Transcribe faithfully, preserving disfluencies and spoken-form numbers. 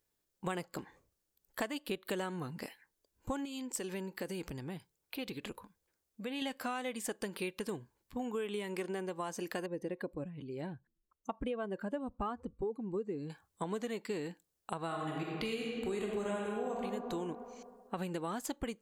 வணக்கம். கதை கேட்கலாம் வாங்க. பொன்னியின் செல்வன் கதை இப்போ நம்ம கேட்டுக்கிட்டு இருக்கோம். வெளியில் காலடி சத்தம் கேட்டதும் பூங்குழலி அங்கிருந்த அந்த வாசல் கதவை திறக்க போகிறா இல்லையா? அப்படி அவள் அந்த கதவை பார்த்து போகும்போது அமுதனுக்கு அவள் அவனை விட்டே போயிட போகிறாளோ அப்படின்னு தோணும். அவள் இந்த வாசப்படி